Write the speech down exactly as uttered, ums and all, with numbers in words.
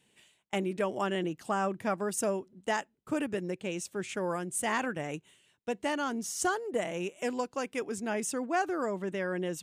and you don't want any cloud cover. So that could have been the case for sure on Saturday. But then on Sunday, it looked like it was nicer weather over there in Israel.